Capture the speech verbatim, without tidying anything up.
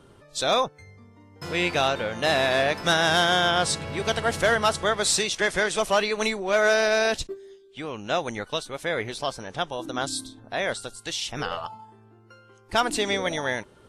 So, we got our neck mask. You got the Great Fairy Mask. Wherever sea stray fairies will fly to you when you wear it. You'll know when you're close to a fairy who's lost in a temple of the masked airs. That's the Shema. Come and see me when you're wearing.